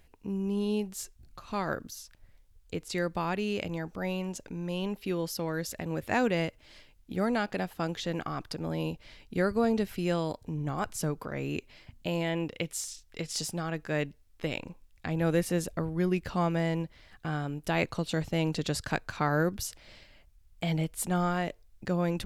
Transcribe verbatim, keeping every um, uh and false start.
needs carbs. It's your body and your brain's main fuel source, and without it, you're not going to function optimally. You're going to feel not so great, and it's it's just not a good thing. I know this is a really common um, diet culture thing to just cut carbs, and it's not going to